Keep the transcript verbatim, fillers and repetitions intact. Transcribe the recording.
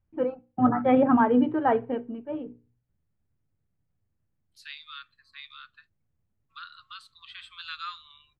Free होना चाहिए, हमारी भी तो लाइफ है अपनी पे ही। सही बात है, सही बात है। ब- बस कोशिश में लगा हूँ